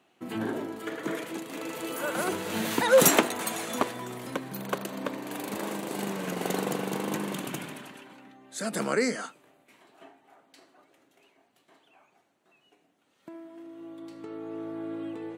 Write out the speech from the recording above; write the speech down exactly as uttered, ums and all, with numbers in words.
Santa Maria!